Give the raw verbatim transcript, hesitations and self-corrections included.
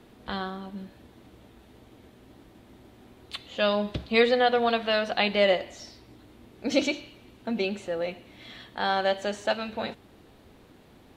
Um, so here's another one of those I did it. I'm being silly. Uh, that's a seven point